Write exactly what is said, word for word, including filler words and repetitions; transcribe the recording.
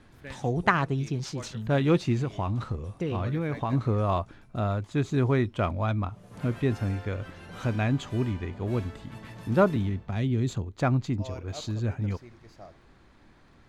头大的一件事情。对，尤其是黄河，对啊，因为黄河啊，呃，就是会转弯嘛，会变成一个很难处理的一个问题。你知道李白有一首《将进酒》的诗是很有，